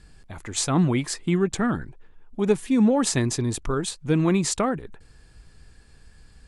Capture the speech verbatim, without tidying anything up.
After some weeks, he returned, with a few more cents in his purse than when he started.